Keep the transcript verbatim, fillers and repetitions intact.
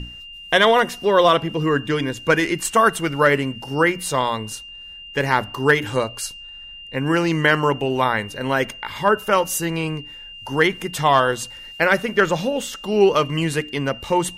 And I want to explore a lot of people who are doing this, but it, it starts with writing great songs that have great hooks and really memorable lines and like heartfelt singing, great guitars. And I think there's a whole school of music in the post